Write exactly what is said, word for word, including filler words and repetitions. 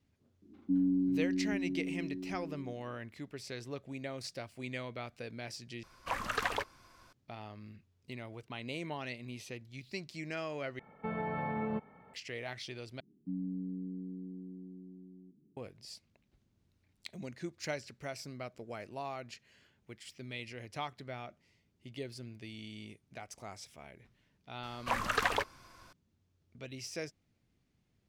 They're trying to get him to tell them more, and Cooper says, look, we know stuff. We know about the messages, um, you know, with my name on it. And he said, you think you know every straight. Actually, those messages woods. And when Coop tries to press him about the White Lodge, which the Major had talked about, he gives him the, that's classified. Um, but he says,